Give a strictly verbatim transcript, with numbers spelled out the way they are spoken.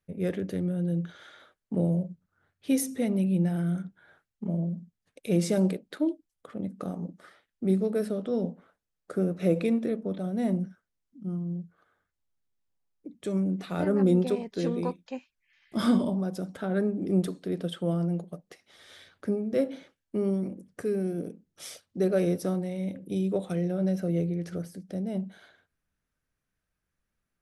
예를 들면은 뭐 히스패닉이나 뭐 아시안 계통, 그러니까 뭐 미국에서도 그 백인들보다는 음, 좀 다른 민족들이 중국계? 어, 맞아. 다른 민족들이 더 좋아하는 것 같아. 근데 음, 그 내가 예전에 이거 관련해서 얘기를 들었을 때는